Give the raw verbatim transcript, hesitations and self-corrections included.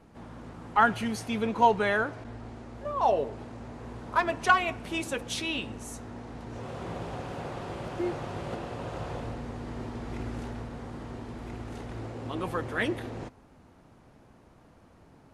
Aren't you Stephen Colbert? No. I'm a giant piece of cheese. Wanna go for a drink?